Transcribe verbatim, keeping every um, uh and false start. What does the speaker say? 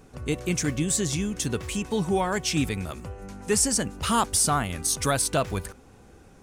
It introduces you to the people who are achieving them. This isn't pop science dressed up with